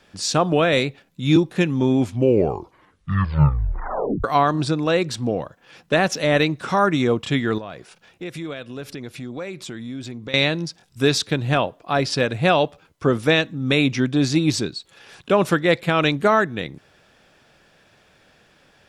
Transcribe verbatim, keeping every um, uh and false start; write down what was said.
Some way you can move more. Your arms and legs more. That's adding cardio to your life. If you add lifting a few weights or using bands, this can help. I said help prevent major diseases. Don't forget counting gardening.